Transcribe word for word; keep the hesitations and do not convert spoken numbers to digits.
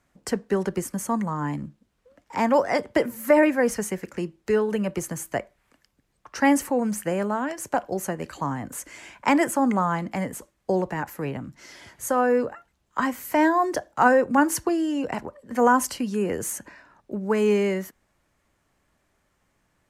to build a business online, and all, but very, very specifically building a business that transforms their lives, but also their clients. And it's online, and it's all about freedom. So I found oh, once we, the last two years, with